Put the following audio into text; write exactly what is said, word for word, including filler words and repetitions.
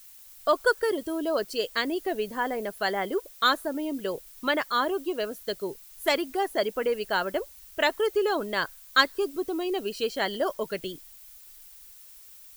ఒక్కొక్క ఋతువులో వచ్చే అనేక విధాలైన ఫలాలు ఆ సమయంలో మన ఆరోగ్య వ్యవస్థకు సరిగ్గా సరిపడేవి కావడం ప్రకృతిలో ఉన్న అత్యద్భుతమైన విశేషాలలో ఒకటి.